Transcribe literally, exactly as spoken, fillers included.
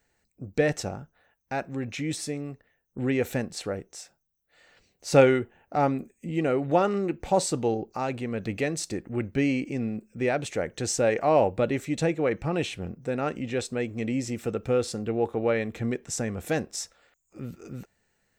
better at reducing reoffence rates. So, um, you know, one possible argument against it would be in the abstract to say, oh, but if you take away punishment, then aren't you just making it easy for the person to walk away and commit the same offence?